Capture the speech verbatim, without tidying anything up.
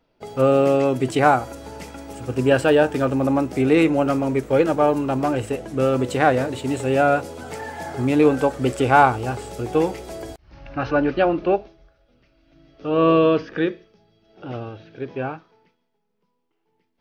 uh, B C H. Seperti biasa ya, tinggal teman-teman pilih mau nambang Bitcoin apa menambang B C H ya. Di sini saya memilih untuk B C H ya, seperti itu. Nah, selanjutnya untuk uh, script uh, script ya.